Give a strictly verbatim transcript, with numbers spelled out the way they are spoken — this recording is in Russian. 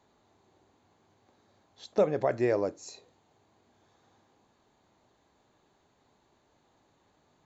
что мне поделать